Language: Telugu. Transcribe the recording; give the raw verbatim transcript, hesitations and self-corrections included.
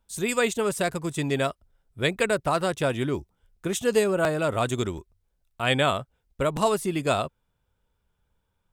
శ్రీవైష్ణవ శాఖకు చెందిన వెంకట తాతాచార్యులు కృష్ణదేవరాయల రాజగురువు. ఆయన ప్రభావశీలిగా